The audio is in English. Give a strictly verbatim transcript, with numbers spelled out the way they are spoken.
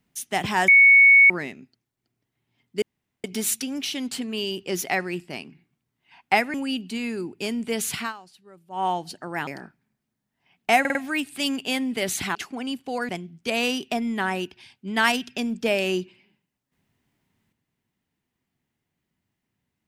that has room. The, the distinction to me is everything. Everything we do in this house revolves around prayer. Everything in this house, twenty-four seven, day and night, night and day,